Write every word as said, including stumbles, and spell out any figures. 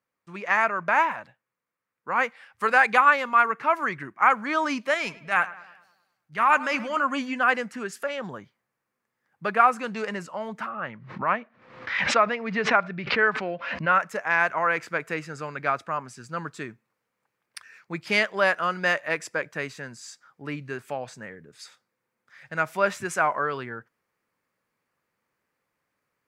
we add are bad, right? For that guy in my recovery group, I really think that God may want to reunite him to his family, but God's going to do it in his own time, right? So I think we just have to be careful not to add our expectations onto God's promises. Number two, we can't let unmet expectations lead to false narratives. And I fleshed this out earlier.